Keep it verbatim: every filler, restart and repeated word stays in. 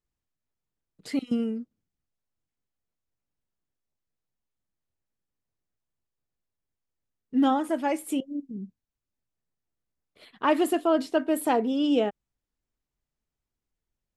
Sim. Nossa, faz sim. Aí você falou de tapeçaria.